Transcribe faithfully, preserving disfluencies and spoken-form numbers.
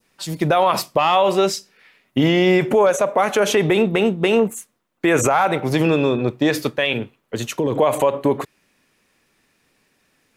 tive que dar umas pausas. E, pô, essa parte eu achei bem, bem, bem pesada. Inclusive no, no texto tem... A gente colocou a foto tua